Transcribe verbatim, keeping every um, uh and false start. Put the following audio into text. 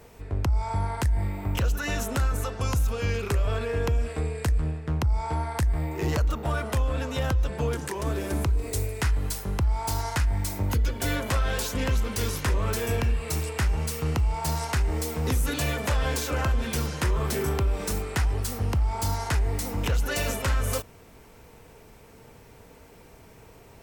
Каждый из нас забыл свои роли. Я тобой болен, я тобой болен. Ты добиваешь нежно без боли и заливаешь раны любовью. Каждый из нас